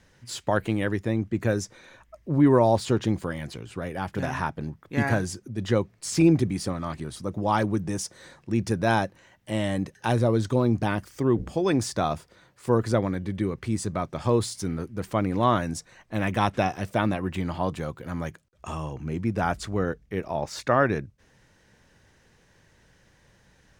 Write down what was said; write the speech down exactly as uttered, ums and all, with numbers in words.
sparking everything because we were all searching for answers, right, after yeah. that happened yeah. because the joke seemed to be so innocuous. Like, why would this lead to that? And as I was going back through pulling stuff for, because I wanted to do a piece about the hosts and the, the funny lines, and I got that, I found that Regina Hall joke, and I'm like, oh, maybe that's where it all started.